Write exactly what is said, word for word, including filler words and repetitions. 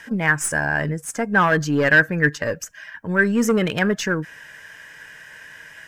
NASA and its technology at our fingertips, and we're using an amateur